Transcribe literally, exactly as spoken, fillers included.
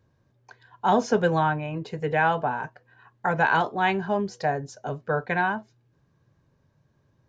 Also belonging to the Daubach are the outlying homesteads of Birkenhof.